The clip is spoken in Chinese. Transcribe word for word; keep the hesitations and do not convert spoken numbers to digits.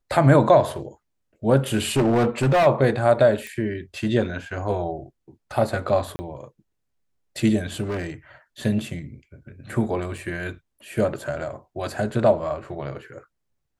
他没有告诉我，我只是我直到被他带去体检的时候，他才告诉我，体检是为申请出国留学需要的材料，我才知道我要出国留学。